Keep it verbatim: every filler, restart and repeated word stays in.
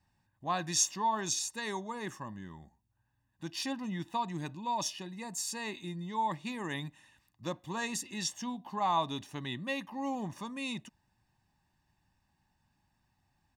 while destroyers stay away from you. The children you thought you had lost shall yet say in your hearing, the place is too crowded for me. Make room for me.